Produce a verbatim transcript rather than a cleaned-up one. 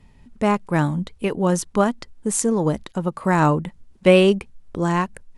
Background, it was but the silhouette of a crowd, vague, black,